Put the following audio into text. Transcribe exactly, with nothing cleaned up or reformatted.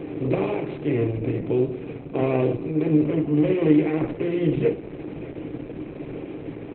dark-skinned people, uh, mainly out of Egypt.